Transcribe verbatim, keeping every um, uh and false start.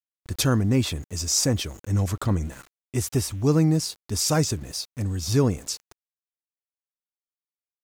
Determination is essential in overcoming them. It's this willingness, decisiveness, and resilience